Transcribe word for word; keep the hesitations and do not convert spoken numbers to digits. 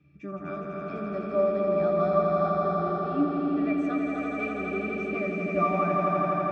drunk in the golden yellow of the movie, then at some point they lose their daughter.